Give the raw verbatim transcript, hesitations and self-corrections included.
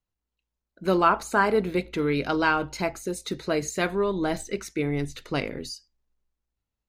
The lopsided victory allowed Texas to play several less experienced players.